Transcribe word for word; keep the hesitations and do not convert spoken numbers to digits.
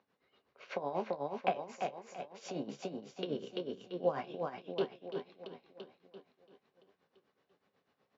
four X C C A A Y Y Y.